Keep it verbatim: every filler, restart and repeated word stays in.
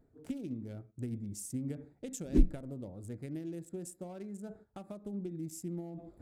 king dei dissing, e cioè Riccardo Dose, che nelle sue stories ha fatto un bellissimo